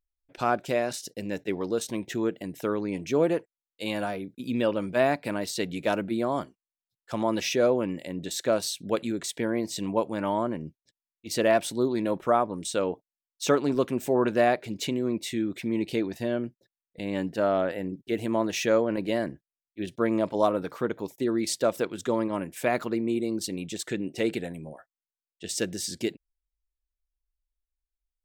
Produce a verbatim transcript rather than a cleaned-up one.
podcast and that they were listening to it and thoroughly enjoyed it. And I emailed them back and I said, you got to be on. Come on the show and, and discuss what you experienced and what went on. And he said, absolutely, no problem. So certainly looking forward to that, continuing to communicate with him and uh, and get him on the show. And again, he was bringing up a lot of the critical theory stuff that was going on in faculty meetings, and he just couldn't take it anymore. Just said, this is getting